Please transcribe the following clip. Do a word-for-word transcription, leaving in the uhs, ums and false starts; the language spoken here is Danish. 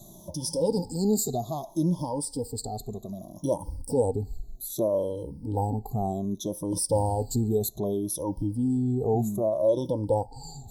De er stadig den eneste, der har in-house Jeffree Stars-produkter, mener jeg. Ja, det er det. Så uh, Line of Crime, Jeffree Star, Juvia's Place, O P V, Ofra, mm. og alle dem der